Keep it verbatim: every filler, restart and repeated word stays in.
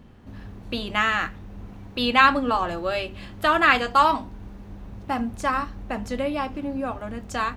ปีหน้าปีหน้ามึงรอเลยเว้ยเจ้านายจะต้องแปมจ๊ะแปมจะได้ย้ายไปนิวยอร์กแล้วนะจ๊ะ